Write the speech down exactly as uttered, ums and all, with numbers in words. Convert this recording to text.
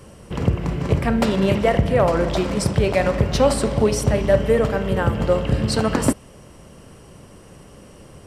E cammini e gli archeologi ti spiegano che ciò su cui stai davvero camminando sono castelli